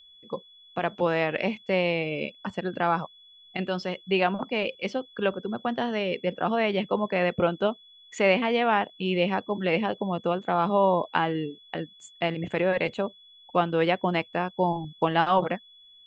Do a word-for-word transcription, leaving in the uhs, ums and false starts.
para poder este, hacer el trabajo. Entonces, digamos que eso, lo que tú me cuentas de- del trabajo de ella es como que de pronto se deja llevar y deja, como- le deja como todo el trabajo al, al, al hemisferio derecho cuando ella conecta con, con la obra